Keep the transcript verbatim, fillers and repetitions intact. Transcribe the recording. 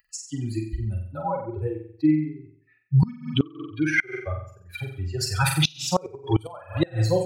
ce qu'il nous écrit maintenant, elle voudrait écouter Goutte d'eau de Chopin. Ça lui ferait plaisir, c'est rafraîchissant et reposant. Elle a bien raison,